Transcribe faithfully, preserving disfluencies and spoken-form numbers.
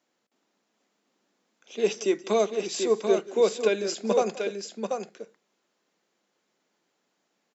леди баг и супер кот талисманка